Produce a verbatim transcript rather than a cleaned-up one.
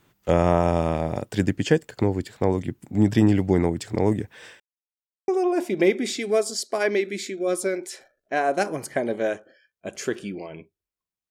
А три дэ-печать, как новая технология, внедрение любой новой технологии. A little iffy. Maybe she was a spy, maybe she wasn't. Uh, that one's kind of a, a tricky one.